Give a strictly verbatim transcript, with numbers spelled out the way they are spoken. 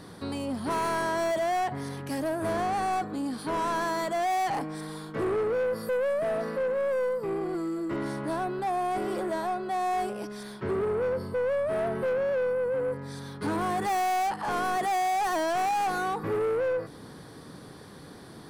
Me harder, gotta love me harder. Ooh, ooh, ooh, love me, love me. Ooh, ooh, ooh, harder, harder. Ooh.